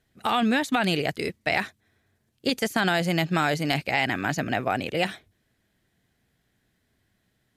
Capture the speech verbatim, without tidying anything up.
On myös vaniljatyyppejä. Itse sanoisin, että mä olisin ehkä enemmän semmoinen vanilja.